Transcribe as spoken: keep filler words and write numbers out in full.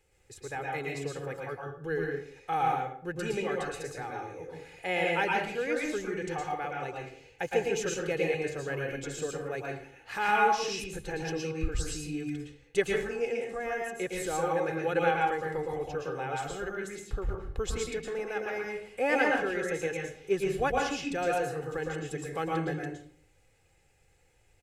without any sort of like art, re, uh, redeeming artistic value. And I'd be curious for you to talk about, like, I think you're sort of getting at this already, but just sort of like how she's potentially perceived differently in France, if so, and like what about Francophone culture allows for her to be per- perceived differently in that way. And I'm curious, I guess, is what she does in her French music fundamental?